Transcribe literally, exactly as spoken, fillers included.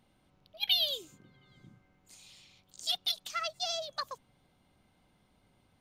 Yippee! Yippee-ki-yay, motherfucker!